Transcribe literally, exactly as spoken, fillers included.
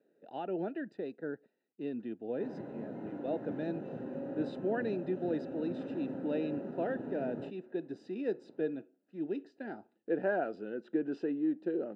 Auto Undertaker in Du Bois, and we welcome in this morning Du Bois Police Chief Blaine Clark. Uh, Chief, good to see you. It's been a few weeks now. It has, and it's good to see you too.